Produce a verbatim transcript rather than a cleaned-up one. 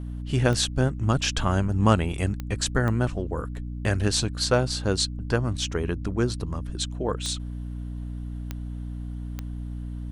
He has spent much time and money in experimental work, and his success has demonstrated the wisdom of his course.